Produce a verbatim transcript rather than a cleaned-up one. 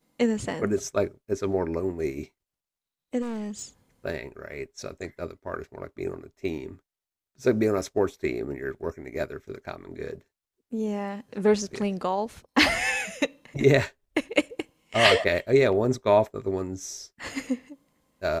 in a sense. But it's like it's a more lonely. It is. Thing, right? So I think the other part is more like being on a team. It's like being on a sports team and you're working together for the common good. Yeah, versus yeah. playing golf. yeah. Oh, okay. Oh, yeah. One's golf, the other one's uh,